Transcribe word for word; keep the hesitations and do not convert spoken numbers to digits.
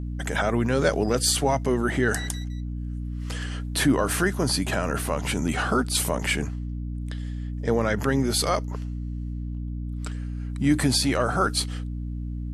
Okay, how do we know that? Well, let's swap over here to our frequency counter function, the Hertz function. And when I bring this up, you can see our Hertz.